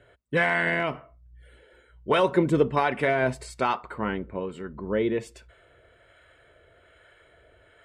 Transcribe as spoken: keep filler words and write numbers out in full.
Yeah. Welcome to the podcast, Stop Crying Poser, greatest